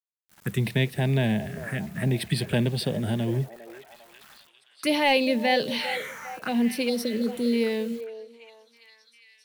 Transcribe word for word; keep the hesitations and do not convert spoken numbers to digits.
At din knægt, han, han, han ikke spiser plantebaseret, når han er ude? Det har jeg egentlig valgt at håndtere sådan, at det...